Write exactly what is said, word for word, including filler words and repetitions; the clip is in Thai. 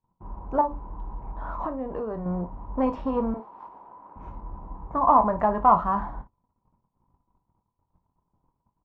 แล้วคนอื่นๆในทีมต้องออกเหมือนกันหรือเปล่าคะ